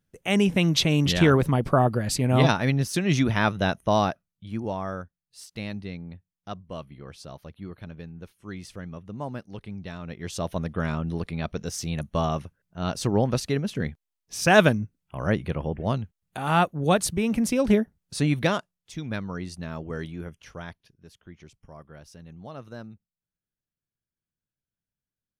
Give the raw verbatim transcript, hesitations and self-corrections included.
anything changed yeah. here with my progress, you know? Yeah, I mean, as soon as you have that thought, you are standing above yourself. Like you were kind of in the freeze frame of the moment, looking down at yourself on the ground, looking up at the scene above. Uh, so roll investigate a mystery. Seven. All right, you get a hold one. Uh, what's being concealed here? So you've got two memories now where you have tracked this creature's progress, and in one of them,